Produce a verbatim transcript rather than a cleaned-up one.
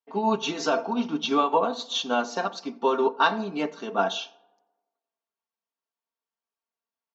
Wajku dźě za kóždu dźěławosć na serbskim polu ani njetrjebaš.